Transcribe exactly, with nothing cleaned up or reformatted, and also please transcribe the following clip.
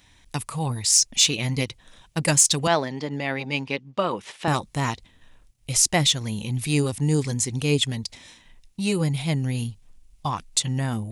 Of course, she ended, Augusta Welland and Mary Mingott both felt that, especially in view of Newland's engagement, you and Henry ought to know.